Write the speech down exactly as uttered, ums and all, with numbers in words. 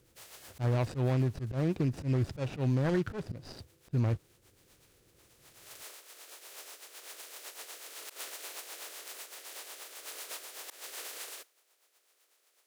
I also wanted to thank and send a special Merry Christmas to my